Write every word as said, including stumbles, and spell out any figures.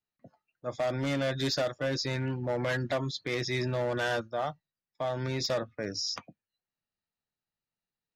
The Fermi energy surface in momentum space is known as the Fermi surface.